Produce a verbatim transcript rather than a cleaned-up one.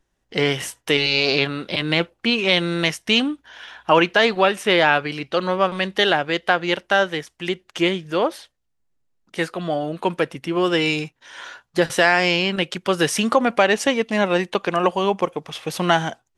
Este, en, en Epic, en Steam, ahorita igual se habilitó nuevamente la beta abierta de Splitgate dos, que es como un competitivo de, ya sea en equipos de cinco me parece, ya tiene ratito que no lo juego porque pues fue una